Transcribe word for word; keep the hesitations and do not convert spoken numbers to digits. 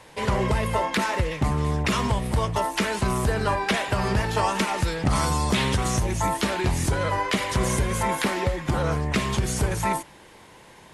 Ain't no wife or body. I'ma fuck her friends and send her back to metro housing. I'm too sexy for this girl, too sexy for your girl, too sexy.